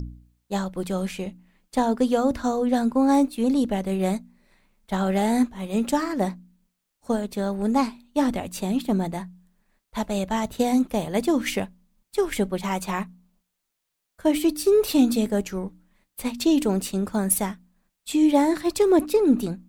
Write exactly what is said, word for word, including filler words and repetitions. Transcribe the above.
要不就是找个由头让公安局里边的人找人把人抓了，或者无奈要点钱什么的，他北霸天给了就是就是不差钱。可是今天这个主在这种情况下居然还这么镇定，